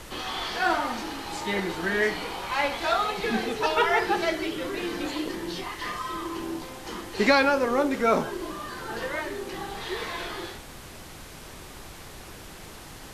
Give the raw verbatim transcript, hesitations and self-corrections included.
This game is rigged. I told you it's hard because he can beat me. You got another run to go.